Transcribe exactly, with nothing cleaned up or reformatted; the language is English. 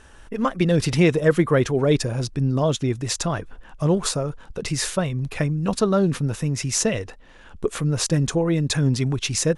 It might be noted here that every great orator has been largely of this type, and also that his fame came not alone from the things he said, but from the stentorian tones in which he said